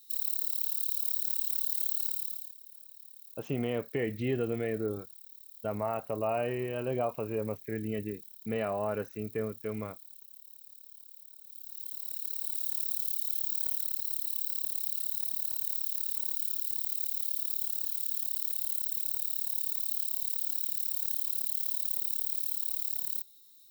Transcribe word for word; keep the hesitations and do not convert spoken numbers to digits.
Assim, meio perdida no meio do, da mata lá, e é legal fazer umas trilhinhas de meia hora, assim, tem, tem uma.